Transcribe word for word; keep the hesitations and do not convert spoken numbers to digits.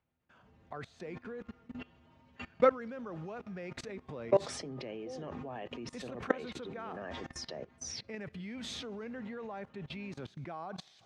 are sacred. But remember, what makes a place... Boxing Day is not widely celebrated in the United States. And if you've surrendered your life to Jesus, God's